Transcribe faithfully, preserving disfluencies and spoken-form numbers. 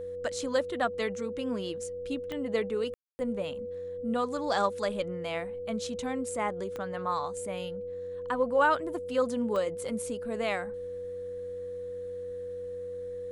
But she lifted up their drooping leaves, peeped into their dewy in vain. No little elf lay hidden there, and she turned sadly from them all, saying, "I will go out into the fields and woods and seek her there."